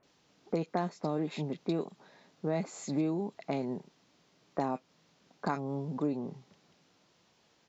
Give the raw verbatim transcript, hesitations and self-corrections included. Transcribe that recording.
Data Storage Institute, West View and Green